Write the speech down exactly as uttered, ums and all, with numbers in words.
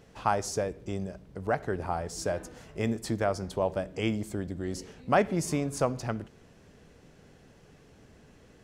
high set in record high set in two thousand twelve at eighty-three degrees. Might be seeing some temperature